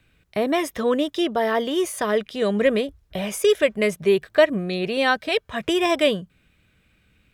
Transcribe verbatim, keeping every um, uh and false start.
M S Dhoni की बयालीस साल की उम्र में ऐसी फिटनेस देखकर मेरी आँखें फटी रह गईं।